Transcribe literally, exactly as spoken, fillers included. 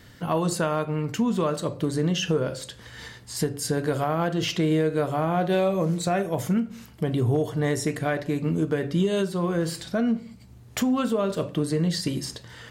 Aussagen, tu so, als ob du sie nicht hörst. Sitze gerade, stehe gerade und sei offen. Wenn die Hochnäsigkeit gegenüber dir so ist, dann tue so, als ob du sie nicht siehst.